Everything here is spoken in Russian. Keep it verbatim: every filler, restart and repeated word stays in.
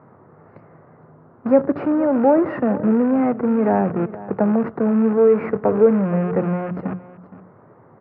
Я починил больше, но меня это не радует, потому что у него еще погоня на интернете.